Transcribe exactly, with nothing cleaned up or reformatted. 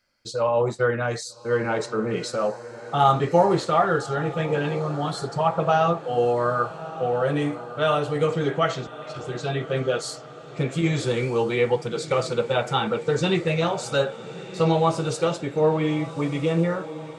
It's always very nice, very nice for me. So um, before we start, is there anything that anyone wants to talk about, or or any, well, as we go through the questions, if there's anything that's confusing, we'll be able to discuss it at that time. But if there's anything else that someone wants to discuss before we, we begin here?